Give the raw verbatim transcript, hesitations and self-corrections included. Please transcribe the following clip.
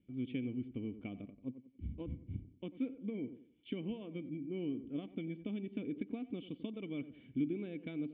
звичайно, виставив кадр. От, от, оце, ну, чого, ну, раптом ні з того, ні з цього. І це класно, що Содерберг, людина, яка